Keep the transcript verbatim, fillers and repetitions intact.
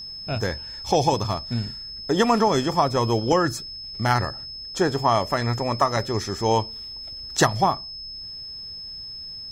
嗯、对，厚厚的哈。嗯，英文中有一句话叫做 "Words matter"， 这句话翻译成中文大概就是说，讲话